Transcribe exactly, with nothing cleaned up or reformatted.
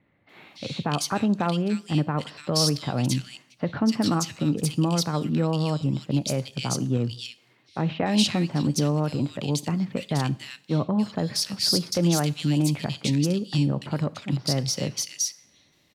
It's about adding value and about storytelling. So content marketing is more about your audience than it is about you. By sharing content with your audience that will benefit them, you're also subtly stimulating an interest in you and your products and services.